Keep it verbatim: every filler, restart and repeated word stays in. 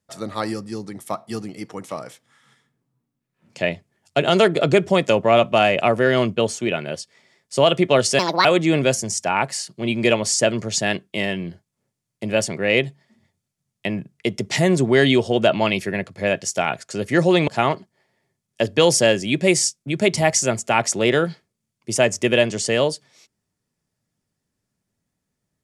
than high yield yielding yielding eight point five. Okay. Another a good point though brought up by our very own Bill Sweet on this. So a lot of people are saying, like, why would you invest in stocks when you can get almost seven percent in investment grade? And it depends where you hold that money if you're going to compare that to stocks. Because if you're holding an account, as Bill says, you pay you pay taxes on stocks later, besides dividends or sales.